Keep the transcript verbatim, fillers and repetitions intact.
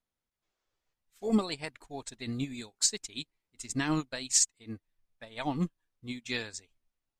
Formerly headquartered in New York City, it is now based in Bayonne, New Jersey.